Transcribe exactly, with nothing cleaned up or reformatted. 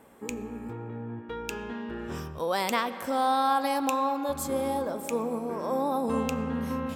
When I call him on the telephone,